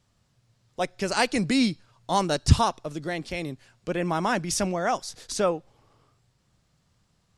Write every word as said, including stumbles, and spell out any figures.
Like, because I can be on the top of the Grand Canyon, but in my mind be somewhere else. So